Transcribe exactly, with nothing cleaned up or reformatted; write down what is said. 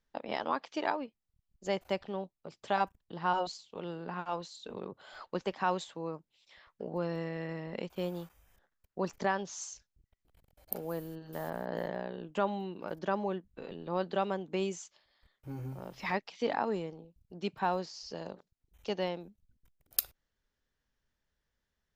طب هي انواع كتير قوي، زي التكنو والتراب الهاوس والهاوس و- والتك هاوس و... و... ايه تاني، والترانس والدرام درام وال... اللي هو الدرام اند بيز. مهم. في حاجات كتير قوي يعني، ديب هاوس كده يعني.